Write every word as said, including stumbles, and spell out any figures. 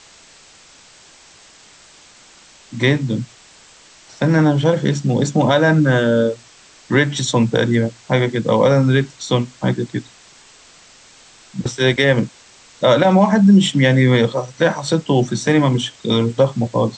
جدا. استنى، انا مش عارف اسمه اسمه الان آه، ريتشسون تقريبا، حاجه كده، او الان ريتشسون حاجه كده. بس جامد. آه لا، ما هو حد مش يعني، هتلاقي حصيلته في السينما مش مش ضخمه خالص.